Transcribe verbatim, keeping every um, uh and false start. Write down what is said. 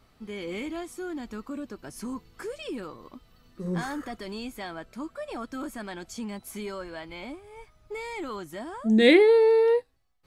で、偉そうなところとかそっくりよ。あんたと兄さんは特にお父様の血が強いわね。ねえ、ローザ？ねえ。